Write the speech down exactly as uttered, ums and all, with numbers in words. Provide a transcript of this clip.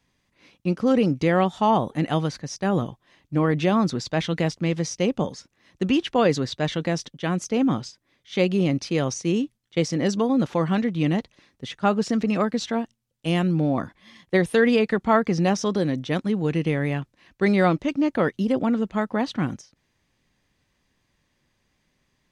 including Daryl Hall and Elvis Costello, Norah Jones with special guest Mavis Staples, the Beach Boys with special guest John Stamos, Shaggy and T L C, Jason Isbell and the four hundred Unit, the Chicago Symphony Orchestra, and more. Their thirty-acre park is nestled in a gently wooded area. Bring your own picnic or eat at one of the park restaurants.